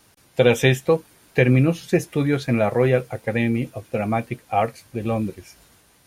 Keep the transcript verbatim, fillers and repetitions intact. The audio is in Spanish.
Tras esto, terminó sus estudios en la Royal Academy of Dramatic Arts de Londres.